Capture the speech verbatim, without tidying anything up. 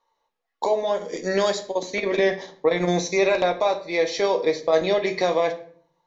¿Cómo no es posible renunciar a la patria, yo, español y caballero?